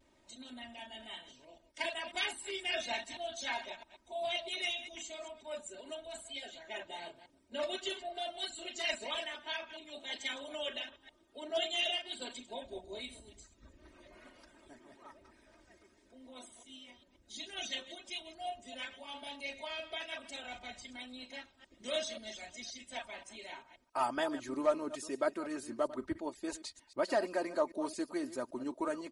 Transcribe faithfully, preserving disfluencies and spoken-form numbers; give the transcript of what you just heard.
tinonangana nazvo. Kana pasina zvatinotsvaka, kowadirei kushoropodza, unongosiya zvakadaro. Nokuti mumwe musi uchazowana pakunyuka chaunoda, unonyara kuzoti gogogoi futi. Ungosiya. Zvino zvekuti unobvira kuamba ngekuamba nakutaura pachimanyika, ndozvimwe zvatisvitsa patira. Amai mujuru vanoti sebato reZimbabwe People First vacharinga-ringa kwose kuedza kunyukura nyika